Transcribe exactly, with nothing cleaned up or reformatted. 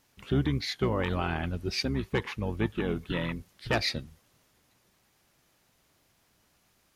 Including storyline of the semi-fictional video game Kessen.